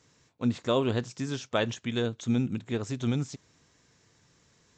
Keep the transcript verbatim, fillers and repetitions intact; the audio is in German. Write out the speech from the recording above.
Und ich glaube, du hättest diese beiden Spiele zumindest mit Guirassy zumindest